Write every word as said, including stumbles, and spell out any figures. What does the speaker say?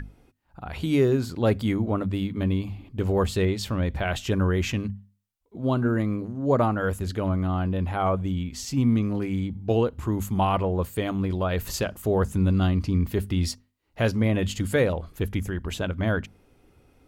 Uh, he is, like you, one of the many divorcees from a past generation, wondering what on earth is going on and how the seemingly bulletproof model of family life set forth in the nineteen fifties has managed to fail fifty-three percent of marriage.